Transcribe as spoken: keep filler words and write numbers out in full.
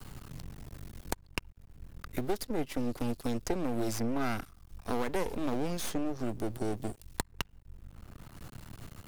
Ebetumi twunkun kwente ma wezima a ɔwɔde ma wonsu no huru bobobo.